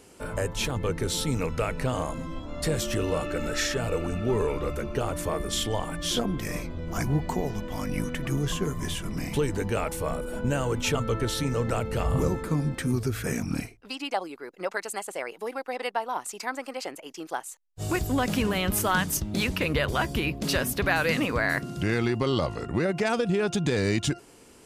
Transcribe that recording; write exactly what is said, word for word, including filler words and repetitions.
at Chumba Casino dot com. Test your luck in the shadowy world of The Godfather slot. Someday, I will call upon you to do a service for me. Play The Godfather, now at Chumba Casino dot com. Welcome to the family. V G W Group. No purchase necessary. Void where prohibited by law. See terms and conditions. eighteen plus. With Lucky Land Slots, you can get lucky just about anywhere. Dearly beloved, we are gathered here today to...